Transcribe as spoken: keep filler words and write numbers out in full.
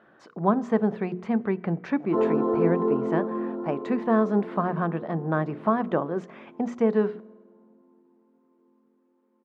one seventy-three temporary contributory parent visa, pay two thousand five hundred ninety-five dollars instead of